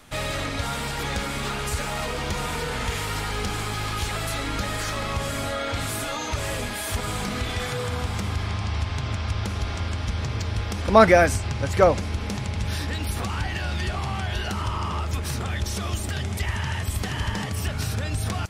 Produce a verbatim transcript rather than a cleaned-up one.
Come on, guys. Let's go.